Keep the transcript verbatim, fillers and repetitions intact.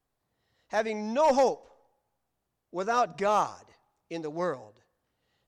having no hope without God in the world,